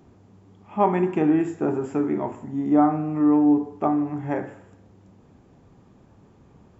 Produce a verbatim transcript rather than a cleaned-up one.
how many calories does a serving of Yang Rou Tang have